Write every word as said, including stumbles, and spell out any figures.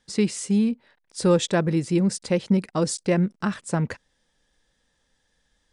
sich sie zur Stabilisierungstechnik aus dem Achtsamkeit